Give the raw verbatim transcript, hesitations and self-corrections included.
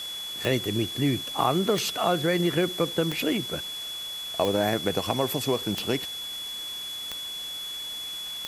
Ich rede mit Leuten anders, als wenn ich jemandem schreibe. Aber da hat man doch einmal versucht, einen Schritt